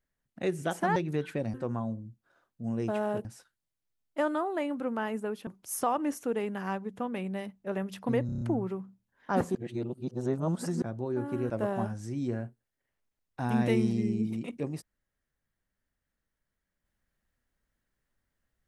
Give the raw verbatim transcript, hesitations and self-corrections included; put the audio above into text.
É Sério? exatamente ver a diferença, tomar um, um leite prensa. Eu não lembro mais da última. Só misturei na água e tomei, né? Eu lembro de comer Hum. puro. Ah, eu fiz gelo, quis dizer, vamos dizer, acabou, eu queria, Ah, tava com tá. azia, Entendi. aí eu